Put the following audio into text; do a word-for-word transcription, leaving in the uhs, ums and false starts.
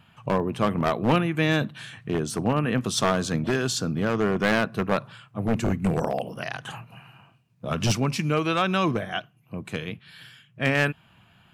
Or are we talking about one event? Is the one emphasizing this and the other that? But I'm going to ignore all of that. I just want you to know that I know that, okay? And